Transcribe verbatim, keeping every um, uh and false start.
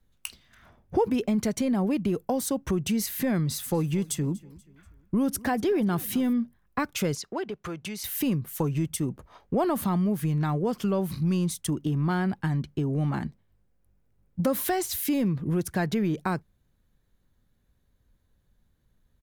Who be entertainer wey dey also produce films for YouTube? Ruth Kadiri na film actress wey dey produce film for YouTube. One of her movie na What Love Means to a Man and a Woman. The first film Ruth Kadiri act